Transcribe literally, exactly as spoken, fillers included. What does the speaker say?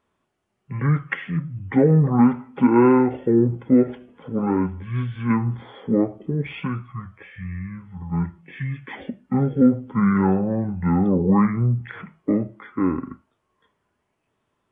L'équipe d'Angleterre remporte pour la dixième fois consécutive le titre européen de rink hockey.